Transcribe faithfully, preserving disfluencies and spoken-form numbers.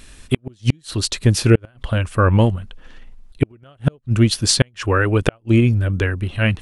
It was useless to consider that plan for a moment. It would not help them to reach the sanctuary without leading them there behind